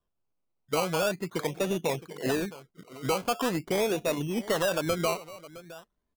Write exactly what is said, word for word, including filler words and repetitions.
Donc voilà, c'est comme ça que je pense. Et donc chaque week-end, le samedi, quand même, la même date.